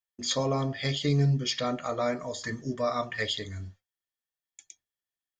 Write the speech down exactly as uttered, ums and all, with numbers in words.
Zollern-Hechingen bestand allein aus dem Oberamt Hechingen.